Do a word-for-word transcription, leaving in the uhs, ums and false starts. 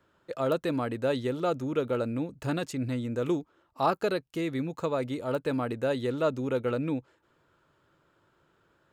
ಅಳತೆ ಮಾಡಿದ ಎಲ್ಲ ದೂರಗಳನ್ನು ಧನ ಚಿಹ್ನೆಯಿಂದಲೂ ಆಕರಕ್ಕೆ ವಿಮುಖವಾಗಿ ಅಳತೆ ಮಾಡಿದ ಎಲ್ಲ ದೂರಗಳನ್ನೂ